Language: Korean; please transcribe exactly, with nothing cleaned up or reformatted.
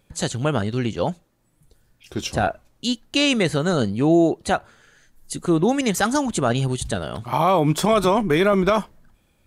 진짜 정말 많이 돌리죠. 그쵸. 자, 이 게임에서는 요, 자, 그 노미님 쌍쌍국지 많이 해보셨잖아요. 아, 엄청 하죠. 매일 합니다.